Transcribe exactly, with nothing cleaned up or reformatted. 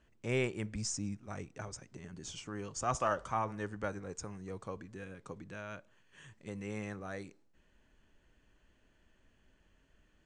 and N B C. Like, I was like, damn, this is real. So I started calling everybody, like, telling them, yo, Kobe died, Kobe died. And then, like,